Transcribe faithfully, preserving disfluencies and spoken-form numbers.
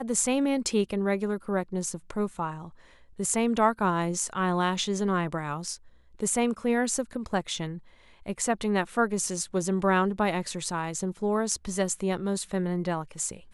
had the same antique and regular correctness of profile, the same dark eyes, eyelashes, and eyebrows, the same clearness of complexion, excepting that Fergus's was embrowned by exercise and Flora's possessed the utmost feminine delicacy.